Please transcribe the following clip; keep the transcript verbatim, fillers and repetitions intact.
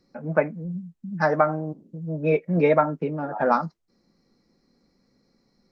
cũng phải hai bằng ghế, ghế bằng phim Thái Lan.